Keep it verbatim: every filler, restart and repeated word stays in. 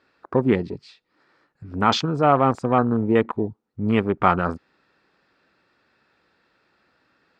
powiedzieć. W naszym zaawansowanym wieku nie wypada